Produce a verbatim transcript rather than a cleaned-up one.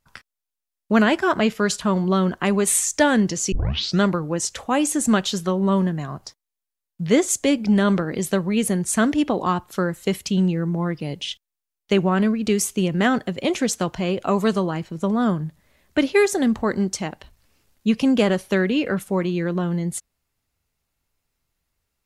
When I got my first home loan, I was stunned to see the number was twice as much as the loan amount. This big number is the reason some people opt for a fifteen-year mortgage. They want to reduce the amount of interest they'll pay over the life of the loan. But here's an important tip. You can get a thirty or forty-year loan instead.